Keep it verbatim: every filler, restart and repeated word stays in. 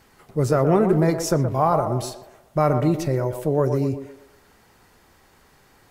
was I wanted to make some bottoms, bottom detail for the